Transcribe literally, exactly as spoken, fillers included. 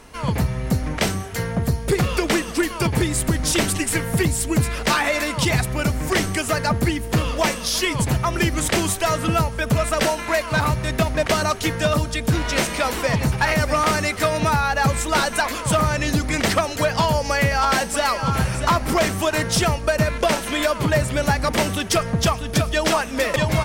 Peep the weep, creep the peace with cheap sneaks and feet sweeps. I hate a gas but a freak, cause I got beef with white sheets. I'm leaving school styles alone because I won't break like Humpty Dumpty, but I'll keep the hoochie coochies comfy. I have a honeycomb hideout, slides out, so honey you can come with all my odds out. I pray for the jump, but it bumps me or plays me like a poster. Jump, jump if you want me.